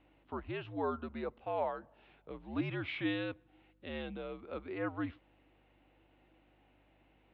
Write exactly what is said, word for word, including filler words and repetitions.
for His Word to be a part of leadership and of, of every